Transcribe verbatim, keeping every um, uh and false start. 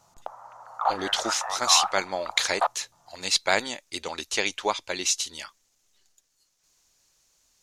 On le trouve principalement en Crète, en Espagne et dans les territoires palestiniens.